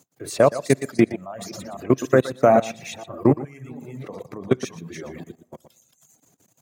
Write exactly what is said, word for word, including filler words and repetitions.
It selskip krige meist in bedriuwspresentaasje fan rûnlieding troch it produksjebedriuw.